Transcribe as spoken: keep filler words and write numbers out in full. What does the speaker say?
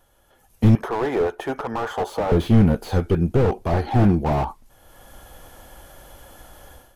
In Korea, two commercial-size units have been built by Hanwha.